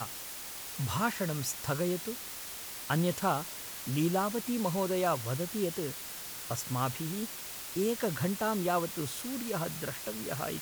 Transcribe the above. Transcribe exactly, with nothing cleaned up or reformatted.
भाषणं स्थगयतु, अन्यथा लीलावती महोदया वदति यत् अस्माभिः एकघण्टां यावत् सूर्यः द्रष्टव्यः इति।